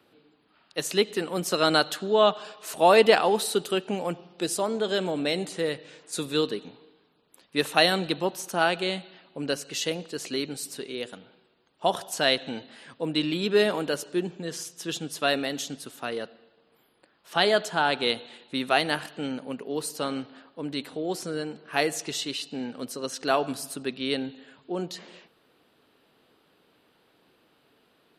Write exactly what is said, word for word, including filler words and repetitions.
Es liegt in unserer Natur, Freude auszudrücken und besondere Momente zu würdigen. Wir feiern Geburtstage, um das Geschenk des Lebens zu ehren. Hochzeiten, um die Liebe und das Bündnis zwischen zwei Menschen zu feiern. Feiertage wie Weihnachten und Ostern, um die großen Heilsgeschichten unseres Glaubens zu begehen und